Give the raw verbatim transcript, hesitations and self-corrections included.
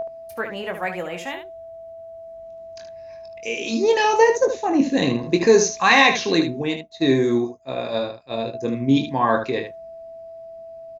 desperate need of regulation? You know, that's a funny thing, because I actually went to uh, uh, the meat market